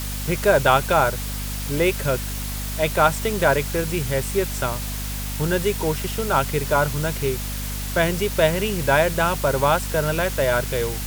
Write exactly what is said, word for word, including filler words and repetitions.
हिक अदाकार, लेखक ऐं कास्टिंग डायरेक्टर जी हैसियत सां हुन जी कोशिशुनि आख़िरकार हुन खे पंहिंजी पहिरीं हिदायत ॾांहुं परवाज़ करण लाइ तयार कयो।